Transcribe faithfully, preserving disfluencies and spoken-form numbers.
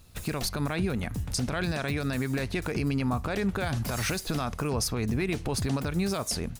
В Кировском районе Центральная районная библиотека имени Макаренко торжественно открыла свои двери после модернизации.